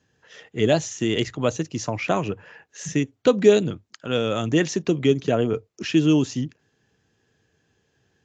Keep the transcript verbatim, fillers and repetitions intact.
Et là, c'est Ace Combat sept qui s'en charge. C'est Top Gun, le, un D L C Top Gun qui arrive chez eux aussi.